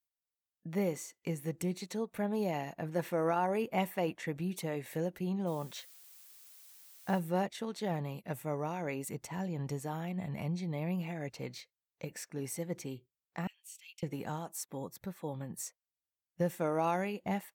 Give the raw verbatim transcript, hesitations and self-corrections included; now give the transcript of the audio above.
This is the digital premiere of the Ferrari F eight Tributo Philippine launch. A virtual journey of Ferrari's Italian design and engineering heritage, exclusivity, and state-of-the-art sports performance. The Ferrari F